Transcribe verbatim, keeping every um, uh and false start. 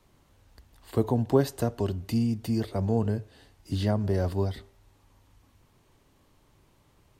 Fue compuesta por Dee Dee Ramone y Jan Beaver.